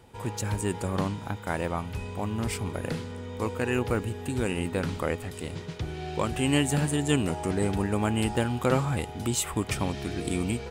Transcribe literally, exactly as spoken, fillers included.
জাহাজের ধরন, আকার এবং পণ্য সম্ভারের প্রকারের উপর ভিত্তি করে নির্ধারণ করে থাকে। কন্টেইনার জাহাজের জন্য টোলের মূল্যমান নির্ধারণ করা হয় বিশ ফুট সমতুল্য ইউনিট